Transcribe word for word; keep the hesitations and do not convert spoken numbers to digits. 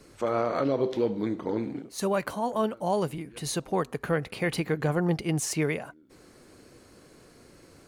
فأنا بطلب منكم. So I call on all of you to support the current caretaker government in Syria.